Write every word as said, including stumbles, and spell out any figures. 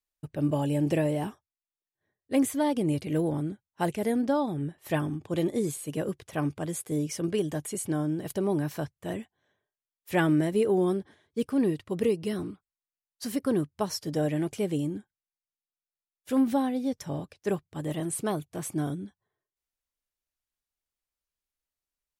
uppenbarligen dröja. Längs vägen ner till ån halkade en dam fram på den isiga upptrampade stig som bildats i snön efter många fötter. Framme vid ån gick hon ut på bryggan. Så fick hon upp bastudörren och klev in. Från varje tak droppade den smälta snön.